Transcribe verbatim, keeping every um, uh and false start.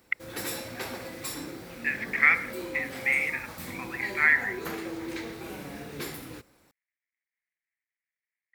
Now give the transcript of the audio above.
This cup is made of polystyrene.